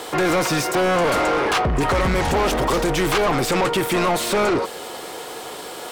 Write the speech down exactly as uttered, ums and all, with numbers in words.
Des insisteurs, ils collent à mes poches pour gratter du verre, mais c'est moi qui finance seul.